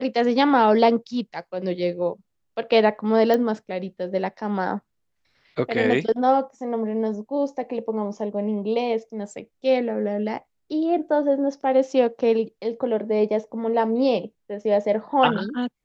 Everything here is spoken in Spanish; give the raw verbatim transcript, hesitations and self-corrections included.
perrita se llamaba Blanquita cuando llegó, porque era como de las más claritas de la camada. Ok. Pero nosotros no, que ese nombre nos gusta, que le pongamos algo en inglés, que no sé qué, bla, bla, bla. Y entonces nos pareció que el, el color de ella es como la miel, entonces iba a ser honey. Ah,